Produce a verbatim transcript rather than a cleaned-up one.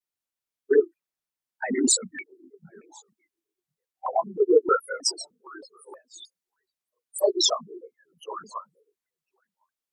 Really? I knew some people who would hire some people. Along the way, where fences and words are fast. Focus on moving and enjoy fun.